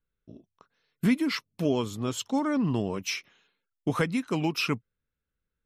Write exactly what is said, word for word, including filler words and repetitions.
Видишь, поздно, скоро ночь. Уходи-ка лучше